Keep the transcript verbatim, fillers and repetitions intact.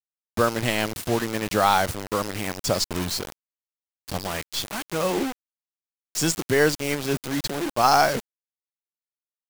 Birmingham, forty minute drive from Birmingham to Tuscaloosa. So I'm like, should I go? Since the Bears game's at three twenty-five,